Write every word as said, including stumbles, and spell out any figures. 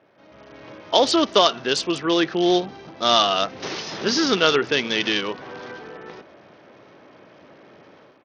Also thought this was really cool. Uh, this is another thing they do.